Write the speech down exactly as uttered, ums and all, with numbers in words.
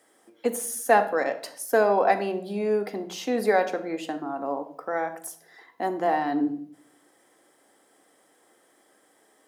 It's separate. So, I mean, you can choose your attribution model, correct? And then